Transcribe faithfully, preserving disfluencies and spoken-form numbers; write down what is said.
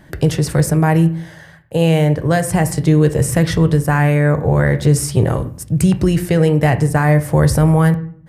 interest for somebody. And lust has to do with a sexual desire or just, you know, deeply feeling that desire for someone.